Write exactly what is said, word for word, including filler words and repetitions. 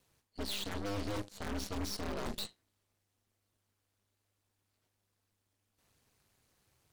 His shabby head something solid.